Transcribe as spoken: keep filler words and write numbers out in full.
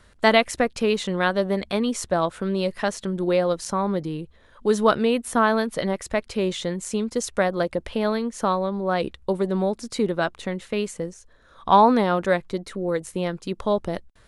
That expectation rather than any spell from the accustomed wail of psalmody was what made silence and expectation seem to spread like a paling solemn light over the multitude of upturned faces, all now directed towards the empty pulpit.